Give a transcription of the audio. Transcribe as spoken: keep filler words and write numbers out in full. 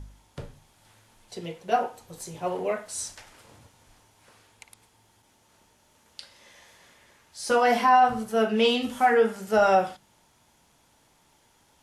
to make the belt. Let's see how it works. So I have the main part of the